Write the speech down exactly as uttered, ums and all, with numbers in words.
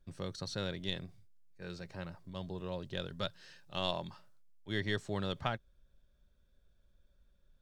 And folks, I'll say that again because I kind of mumbled it all together. But um, we are here for another podcast.